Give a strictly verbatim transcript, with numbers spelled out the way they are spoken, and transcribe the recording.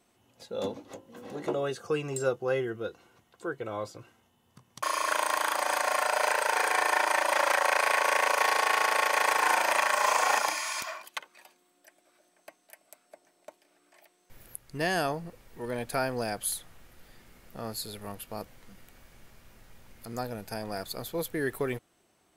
So we can always clean these up later, but freaking awesome. Now we're going to time lapse. Oh, this is the wrong spot. I'm not going to time lapse. I'm supposed to be recording